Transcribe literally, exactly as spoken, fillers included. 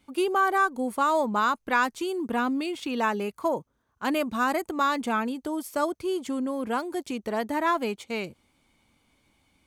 યોગીમારા ગુફાઓમાં પ્રાચીન બ્રાહ્મી શિલાલેખો અને ભારતમાં જાણીતું સૌથી જૂનું રંગચિત્ર ધરાવે છે.